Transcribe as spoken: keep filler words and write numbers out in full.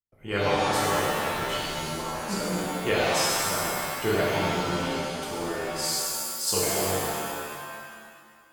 Yeah, but also like so, yeah, it's not directly towards social